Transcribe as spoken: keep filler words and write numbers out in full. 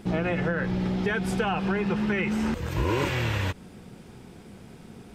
And it hurt. Dead stop, right in the face.